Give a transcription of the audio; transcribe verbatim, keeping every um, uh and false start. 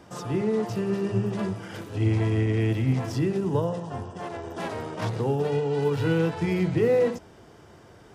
Светит верить дела, что же ты ведь